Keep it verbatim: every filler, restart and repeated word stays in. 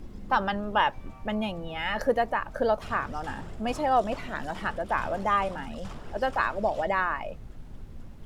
แต่มันแบบมันอย่างเงี้ยคือจ๊ะจ๋าคือเราถามแล้วนะไม่ใช่เราไม่ถามเราถามจ๊ะจ๋าว่าได้ไหมแล้วจ๊ะจ๋าก็บอกว่าได้